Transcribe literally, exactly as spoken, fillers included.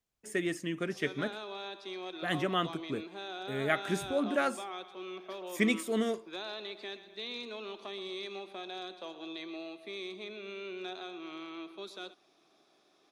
seviyesini yukarı çekmek bence mantıklı. Ee, ya Chris Paul biraz Phoenix onu